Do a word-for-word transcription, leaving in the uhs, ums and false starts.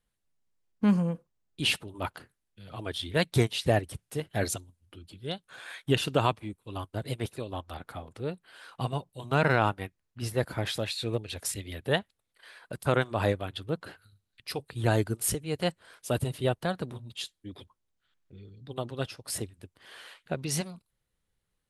Hı hı. İş bulmak e, amacıyla gençler gitti her zaman olduğu gibi. Yaşı daha büyük olanlar, emekli olanlar kaldı. Ama ona rağmen bizle karşılaştırılamayacak seviyede e, tarım ve hayvancılık çok yaygın seviyede. Zaten fiyatlar da bunun için uygun. E, Buna buna çok sevindim. Ya bizim